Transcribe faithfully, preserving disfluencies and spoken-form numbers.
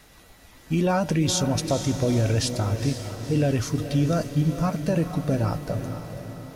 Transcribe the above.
I ladri sono stati poi arrestati e la refurtiva in parte recuperata.